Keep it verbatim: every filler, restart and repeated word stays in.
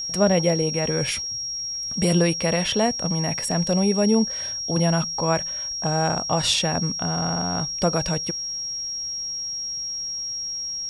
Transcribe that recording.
Van egy elég erős bérlői kereslet, aminek szemtanúi vagyunk, ugyanakkor uh, azt sem uh, tagadhatjuk.